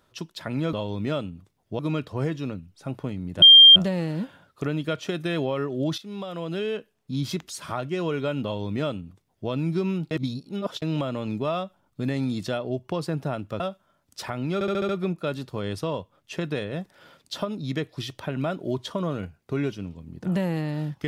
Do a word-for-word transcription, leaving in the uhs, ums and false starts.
축 장려 넣으면 월급을 더해주는 상품입니다. 네. 그러니까 최대 월 오십만 원을 이십사 개월간 넣으면 원금 대비 백만 원과 은행이자 오 퍼센트 안팎 장려금까지 더해서 최대 천이백구십팔만 오천 원을 돌려주는 겁니다. 네.